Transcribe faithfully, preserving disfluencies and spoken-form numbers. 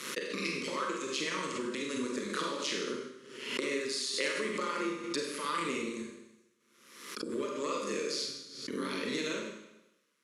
part of the challenge we're dealing with in culture is everybody defining what love is, right? You know?